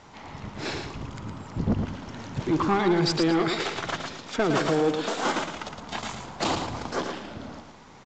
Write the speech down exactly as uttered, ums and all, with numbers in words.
Been quite a nice day out. Fairly cold.